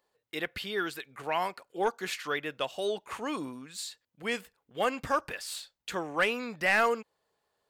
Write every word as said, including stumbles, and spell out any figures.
it appears that Gronk orchestrated the whole cruise with one purpose: to rain down